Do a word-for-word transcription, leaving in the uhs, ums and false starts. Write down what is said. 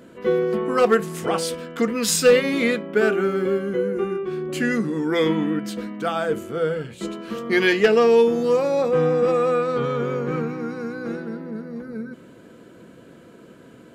Robert Frost couldn't say it better. Two roads diverged in a yellow wood.